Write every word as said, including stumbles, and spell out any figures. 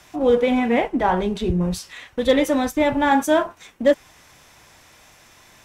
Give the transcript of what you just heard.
बोलते हैं वह डार्लिंग ड्रीमर्स। तो चलिए समझते हैं अपना आंसर। द